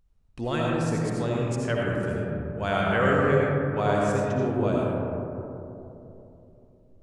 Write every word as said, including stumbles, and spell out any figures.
Blindness explains everything. Why I married him, why I sent you away.